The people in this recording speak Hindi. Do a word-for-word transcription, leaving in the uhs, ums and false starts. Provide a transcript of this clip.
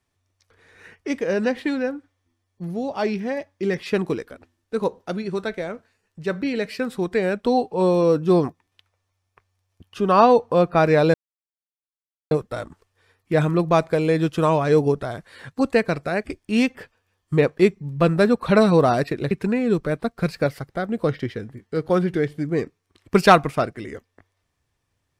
एक नेक्स्ट न्यूज है, वो आई है इलेक्शन को लेकर। देखो अभी होता क्या है, जब भी इलेक्शंस होते हैं तो जो चुनाव कार्यालय होता है, या हम लोग बात कर ले जो चुनाव आयोग होता है, वो तय करता है कि एक एक बंदा जो खड़ा हो रहा है कितने रुपए तक खर्च कर सकता है अपनी कॉन्स्टिट्यूएंसी कॉन्स्टिट्यूएंसी में प्रचार प्रसार के लिए।